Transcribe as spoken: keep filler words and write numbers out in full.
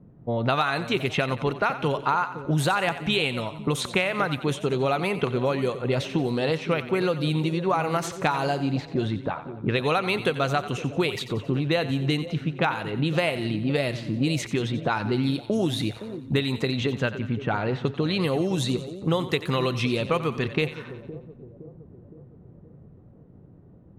davanti e che ci hanno portato a usare appieno lo schema di questo regolamento che voglio riassumere, cioè quello di individuare una scala di rischiosità. Il regolamento è basato su questo, sull'idea di identificare livelli diversi di rischiosità degli usi dell'intelligenza artificiale. Sottolineo usi, non tecnologie, proprio perché